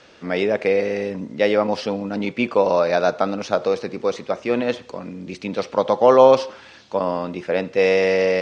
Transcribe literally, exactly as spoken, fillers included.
A medida que ya llevamos un año y pico adaptándonos a todo este tipo de situaciones, con distintos protocolos, con diferentes